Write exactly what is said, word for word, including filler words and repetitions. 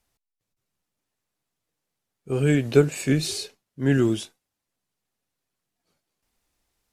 Rue Dollfus, Mulhouse